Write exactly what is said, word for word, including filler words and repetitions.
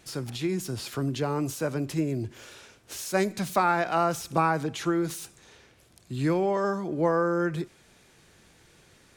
of Jesus from John seventeen. Sanctify us by the truth. Your word